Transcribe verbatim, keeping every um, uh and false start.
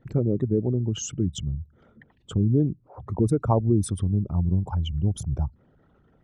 태어나게 내보낸 것일 수도 있지만 저희는 그것의 가부에 있어서는 아무런 관심도 없습니다.